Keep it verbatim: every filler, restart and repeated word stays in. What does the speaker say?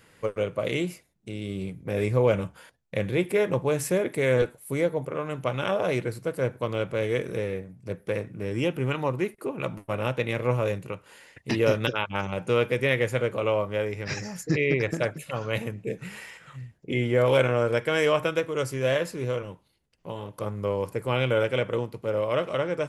por el país y me dijo, bueno, Enrique, no puede ser que fui a comprar una empanada y resulta que cuando le pegué, eh, le, pe- le di el primer mordisco, la empanada tenía roja adentro. Y yo, nada, tú que tiene que ser de Colombia, dije, me dijo, sí, exactamente. Y yo, bueno, la verdad que me dio bastante curiosidad eso y dije, bueno, o- cuando esté con alguien, la verdad que le pregunto, pero ahora, ahora que estás